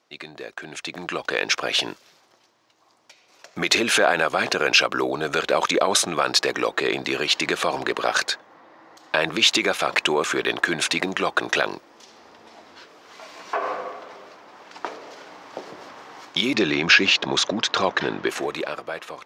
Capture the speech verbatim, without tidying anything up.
der künftigen Glocke entsprechen. Mithilfe einer weiteren Schablone wird auch die Außenwand der Glocke in die richtige Form gebracht. Ein wichtiger Faktor für den künftigen Glockenklang. Jede Lehmschicht muss gut trocknen, bevor die Arbeit fortgeht.